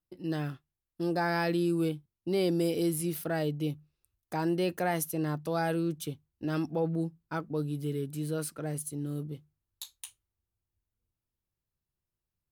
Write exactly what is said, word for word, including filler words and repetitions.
na ngagharị iwe na-eme ezi Fraịde ka Ndị Kraịst na-atụgharị uche na mkpọgbu akpọgidere Jizọs Kraịst n'obe.